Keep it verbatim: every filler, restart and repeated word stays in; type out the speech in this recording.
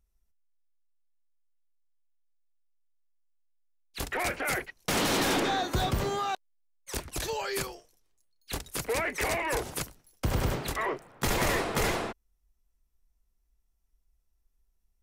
Contact! For you! Find cover! Uh.